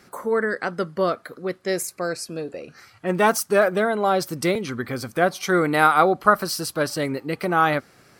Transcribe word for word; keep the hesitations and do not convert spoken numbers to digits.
quarter of the book with this first movie. And that's that. Therein lies the danger, because if that's true, and now I will preface this by saying that Nick and I have